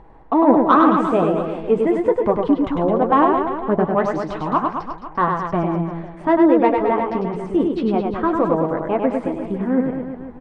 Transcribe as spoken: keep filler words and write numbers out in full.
"Oh, I say, is this the book you told about, where the horses talked?" asked Ben, suddenly recollecting the speech he had puzzled over ever since he heard it.